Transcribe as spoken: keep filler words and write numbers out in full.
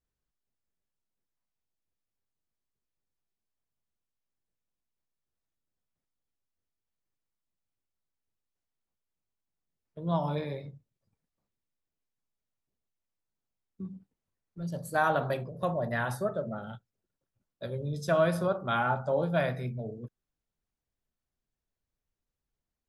Đúng rồi. Mà thật ra là mình cũng không ở nhà suốt rồi mà, tại vì mình đi chơi suốt mà tối về thì ngủ.